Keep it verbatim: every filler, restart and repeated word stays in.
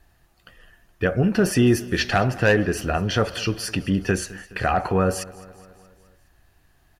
Der Untersee ist Bestandteil des Landschaftsschutzgebietes Krakauer See.